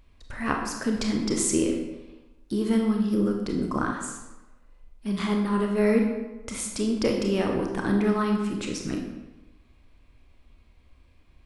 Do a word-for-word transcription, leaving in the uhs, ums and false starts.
perhaps content to see it, even when he looked in the glass, and had not a very distinct idea what the underlying features might